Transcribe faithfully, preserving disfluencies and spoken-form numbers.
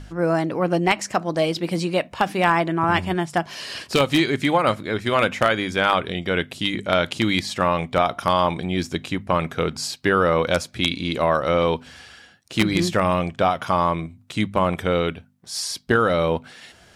ruined, or the next couple days because you get puffy eyed and all that mm. kind of stuff. So if you if you want to if you want to try these out, and you go to Q, uh, Q E strong dot com and use the coupon code Spero, S P E R O, Q E strong dot com, coupon code Spero.